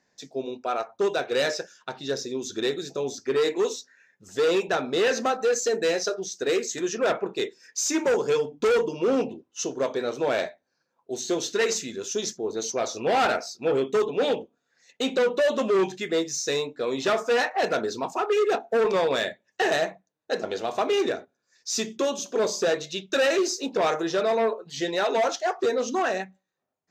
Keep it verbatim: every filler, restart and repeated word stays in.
comum para toda a Grécia, aqui já seriam os gregos, então os gregos vêm da mesma descendência dos três filhos de Noé. Por quê? Se morreu todo mundo, sobrou apenas Noé, os seus três filhos, sua esposa e as suas noras, morreu todo mundo, então todo mundo que vem de Sem, Cão e Jafé é da mesma família, ou não é? É, é da mesma família. Se todos procedem de três, então a árvore genealógica é apenas Noé.